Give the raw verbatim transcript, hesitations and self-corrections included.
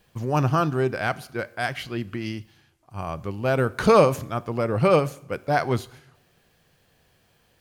one hundred actually be uh, the letter Kuf, not the letter Huf, but that was